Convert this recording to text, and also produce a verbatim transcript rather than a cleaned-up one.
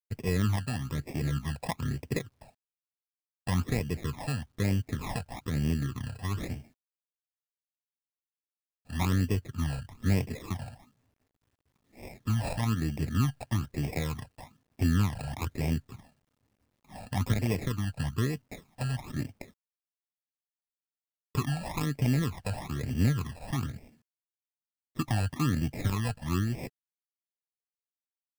ön har vandrat genom en stjärnutbrott. Han klädde sig skötlängd till skötlängd i livet. Landet låg Medelhavet. Israel ligger mitt ute i Europa, i nära Atlanten. Man kan resa dit med båt eller flyg. På Israel kan man ofta se Nilsjön. Det är troligtvis att ris